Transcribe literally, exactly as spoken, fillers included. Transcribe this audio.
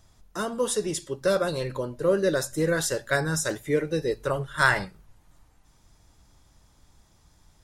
Ambos se disputaban el control de las tierras cercanas al fiordo de Trondheim.